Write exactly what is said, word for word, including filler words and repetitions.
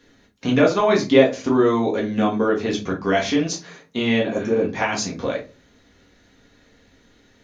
He doesn't always get through a number of his progressions in a given passing play.